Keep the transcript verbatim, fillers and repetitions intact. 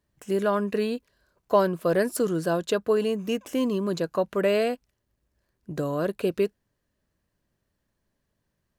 इतली laundry conference सुरू जावचे पयलीं दितलीं न्ही म्हजे कपडे? दर खेपे